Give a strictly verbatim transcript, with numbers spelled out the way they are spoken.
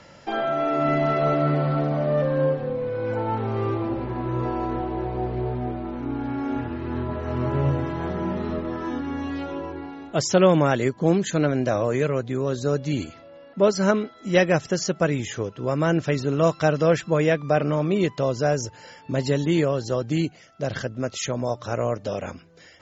السلام علیکم شنونده های رادیو آزادی. باز هم یک هفته سپری شد و من فیض الله قرداش با یک برنامه تازه از مجله آزادی در خدمت شما قرار دارم.